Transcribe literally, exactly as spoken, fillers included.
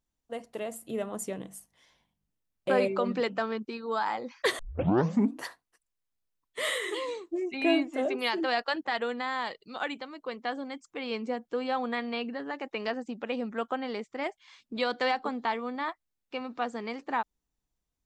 de estrés y de emociones. Soy Eh, completamente igual. me Sí, sí, sí, encanta, mira, te sí. voy a contar una, ahorita me cuentas una experiencia tuya, una anécdota que tengas así, por ejemplo, con el estrés. Yo te voy a contar una que me pasó en el trabajo.